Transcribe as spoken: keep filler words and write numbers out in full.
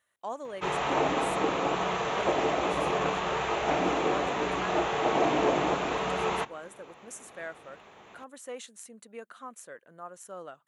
All the ladies I can see all the The difference was that with Missus Fairford, conversation seemed to be a concert and not a solo.